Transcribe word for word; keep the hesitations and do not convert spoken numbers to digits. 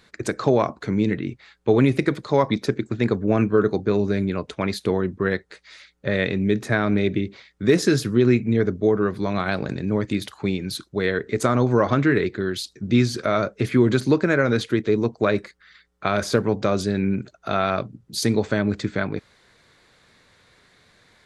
it's a co-op community. But when you think of a co-op, you typically think of one vertical building, you know, twenty story brick uh, in Midtown, maybe. This is really near the border of Long Island in Northeast Queens, where it's on over one hundred acres. These, uh, if you were just looking at it on the street, they look like uh, several dozen uh, single family, two family